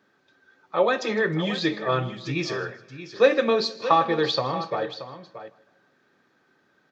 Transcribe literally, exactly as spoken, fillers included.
I want to hear music on Deezer. Play the most popular songs by